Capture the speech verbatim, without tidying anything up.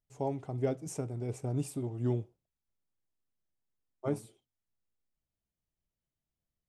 formen kann. Wie alt ist er denn? Der ist ja nicht so jung. Weißt du?